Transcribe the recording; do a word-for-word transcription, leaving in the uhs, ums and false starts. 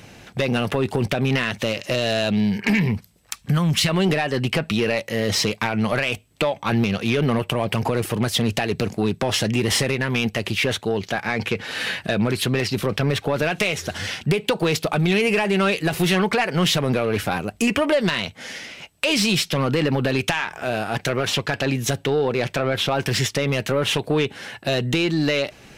vengano poi contaminate, ehm, non siamo in grado di capire eh, se hanno retto, almeno io non ho trovato ancora informazioni tali per cui possa dire serenamente a chi ci ascolta, anche eh, Maurizio Melesi di fronte a me scuote la testa. Detto questo, a milioni di gradi noi la fusione nucleare non siamo in grado di farla. Il problema è: esistono delle modalità eh, attraverso catalizzatori, attraverso altri sistemi, attraverso cui eh, delle